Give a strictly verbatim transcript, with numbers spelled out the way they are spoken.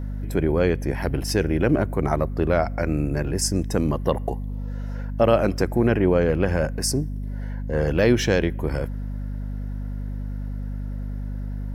رواية حبل سري لم أكن على اطلاع أن الاسم تم طرقه. أرى أن تكون الرواية لها اسم لا يشاركها